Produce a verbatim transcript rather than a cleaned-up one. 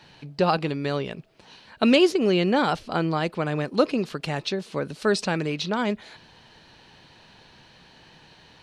Dog in a million. Amazingly enough, unlike when I went looking for Catcher for the first time at age nine,